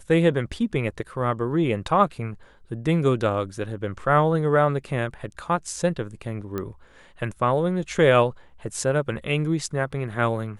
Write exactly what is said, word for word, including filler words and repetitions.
They had been peeping at the corroboree and talking. The dingo dogs that had been prowling around the camp had caught scent of the kangaroo, and following the trail, had set up an angry snapping and howling.